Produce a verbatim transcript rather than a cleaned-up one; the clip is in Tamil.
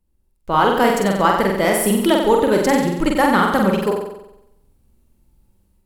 பால் காய்ச்சின பாத்திரத்தை சிங்க்ல போட்டு வச்சா இப்படித்தான் நாத்தம் அடிக்கும்.